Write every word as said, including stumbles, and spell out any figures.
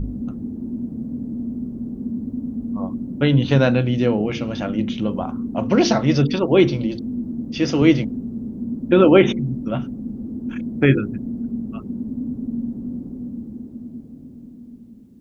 啊，所以你现在能理解我为什么想离职了吧？啊，不是想离职，其实我已经离职，其实我已经，其实我已经离职了。对的，对的。